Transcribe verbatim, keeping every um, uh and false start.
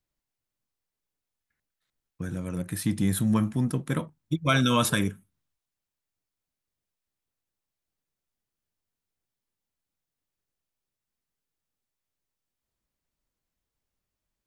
Pues la verdad que sí, tienes un buen punto, pero igual no vas a ir.